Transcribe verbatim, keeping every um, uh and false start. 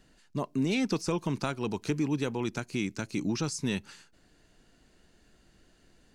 No nie je to celkom tak, lebo keby ľudia boli takí, takí úžasne